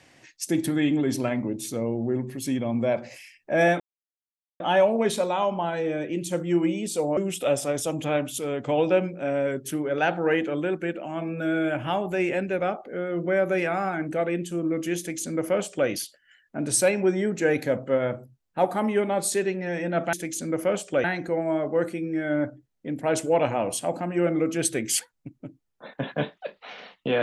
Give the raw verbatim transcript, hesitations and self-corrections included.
stick to the English language. So we'll proceed on that. Uh, I always allow my uh, interviewees, or hosts, as I sometimes uh, call them, uh, to elaborate a little bit on uh, how they ended up uh, where they are and got into logistics in the first place. And the same with you, Jacob. Uh, how come you're not sitting uh, in a logistics in the first place, bank or working uh, in Price Waterhouse? How come you're in logistics? Yeah,